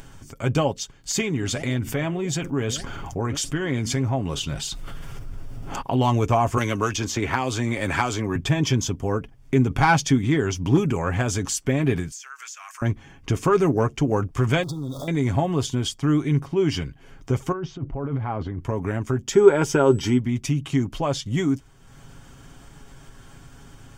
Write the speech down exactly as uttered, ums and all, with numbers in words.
adults, seniors, and families at risk or experiencing homelessness, along with offering emergency housing and housing retention support. In the past two years, Blue Door has expanded its service offering to further work toward preventing and ending homelessness through Inclusion, the first supportive housing program for two L G B T Q plus youth